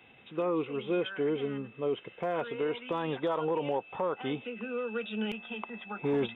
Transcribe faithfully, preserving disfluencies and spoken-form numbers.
those resistors and those capacitors, things got a little more perky. Here's